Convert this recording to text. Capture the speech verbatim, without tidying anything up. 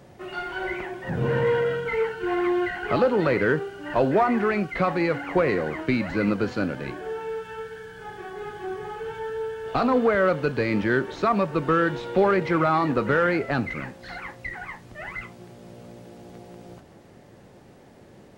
A little later, a wandering covey of quail feeds in the vicinity. Unaware of the danger, some of the birds forage around the very entrance.